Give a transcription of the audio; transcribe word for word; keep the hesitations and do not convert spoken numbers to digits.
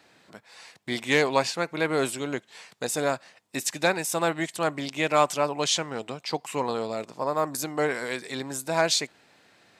Bilgiye ulaşmak bile bir özgürlük. Mesela eskiden insanlar büyük ihtimal bilgiye rahat rahat ulaşamıyordu. Çok zorlanıyorlardı falan ama bizim böyle e, elimizde her şey